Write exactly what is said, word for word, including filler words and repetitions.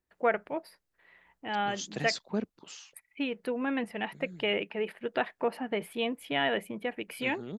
cuerpos. Uh, Los tres ya, cuerpos. Sí, tú me mencionaste mm. que, que disfrutas cosas de ciencia, de ciencia ficción. Uh-huh.